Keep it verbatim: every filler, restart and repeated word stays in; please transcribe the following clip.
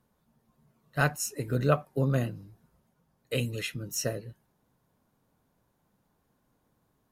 "That's a good luck omen," the Englishman said.